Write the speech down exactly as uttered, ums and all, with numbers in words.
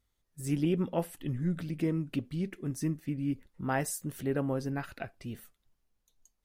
Sie leben oft in hügeligem Gebiet und sind wie die meisten Fledermäuse nachtaktiv.